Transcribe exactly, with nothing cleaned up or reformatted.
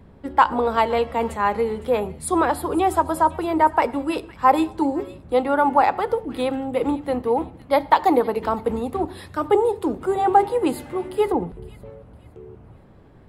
tak menghalalkan cara, geng. So maksudnya siapa-siapa yang dapat duit hari tu, yang diorang buat apa tu, game badminton tu, dan takkan daripada company tu. Company tu ke yang bagi weh sepuluh K tu?